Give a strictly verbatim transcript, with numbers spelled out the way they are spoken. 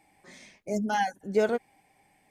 Es más, yo